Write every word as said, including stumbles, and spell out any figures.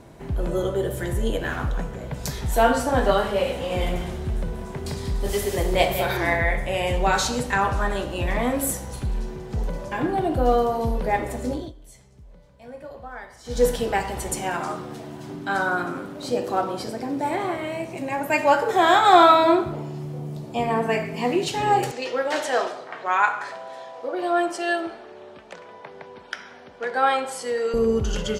a little bit of frizzy, and I don't like that. So I'm just gonna go ahead and put this in the net for her. And while she's out running errands, I'm gonna go grab me something to eat and link up with Barbs. She just came back into town. Um, she had called me. She was like, I'm back. And I was like, welcome home. And I was like, have you tried? We're going to Rock. Where are we going to? We're going to